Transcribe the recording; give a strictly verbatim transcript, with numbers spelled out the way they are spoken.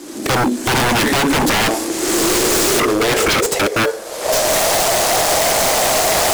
And, you know, when your hair comes off, the way for its taper,